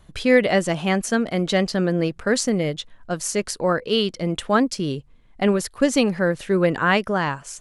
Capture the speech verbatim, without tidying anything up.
appeared as a handsome and gentlemanly personage of six or eight and twenty, and was quizzing her through an eyeglass.